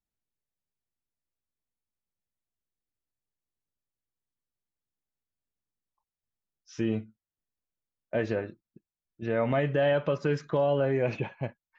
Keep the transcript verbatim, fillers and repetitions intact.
sim. É, já, já é uma ideia para sua escola aí, ó. Já.